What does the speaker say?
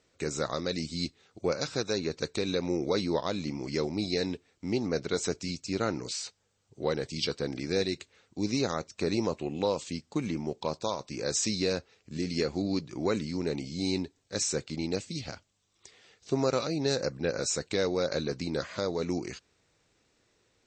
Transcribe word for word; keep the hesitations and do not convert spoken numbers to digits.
ركز عمله وأخذ يتكلم ويعلم يوميا من مدرسة تيرانوس، ونتيجة لذلك أذيعت كلمة الله في كل مقاطعة آسيا لليهود واليونانيين الساكنين فيها. ثم رأينا أبناء سكاوى الذين حاولوا